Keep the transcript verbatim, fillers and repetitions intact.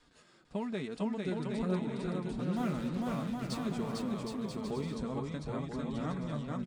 서울대 예전부터 정말 정말 미치겠죠. 거의 제가 봤을 때 대학생 이 학년